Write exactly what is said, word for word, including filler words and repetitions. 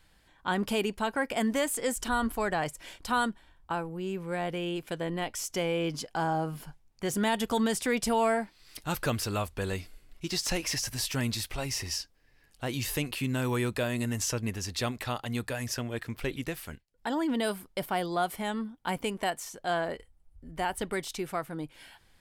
I'm Katie Puckrick, and this is Tom Fordyce. Tom, are we ready for the next stage of this magical mystery tour? I've come to love Billy. He just takes us to the strangest places. Like you think you know where you're going, and then suddenly there's a jump cut and you're going somewhere completely different. I don't even know if, if I love him. I think that's uh, that's a bridge too far for me.